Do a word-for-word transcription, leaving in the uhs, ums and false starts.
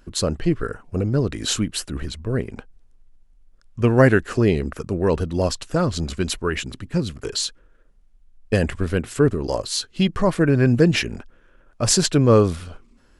notes on paper when a melody sweeps through his brain. The writer claimed that the world had lost thousands of inspirations because of this, and to prevent further loss, he proffered an invention, a system of